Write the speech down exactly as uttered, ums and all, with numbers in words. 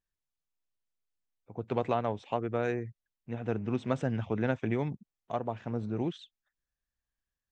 فكنت بطلع انا واصحابي بقى ايه، نحضر الدروس، مثلا ناخد لنا في اليوم اربع خمس دروس.